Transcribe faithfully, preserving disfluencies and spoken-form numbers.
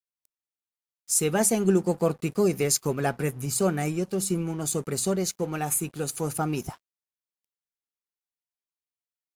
Se basa en glucocorticoides como la prednisona y otros inmunosupresores como la ciclofosfamida.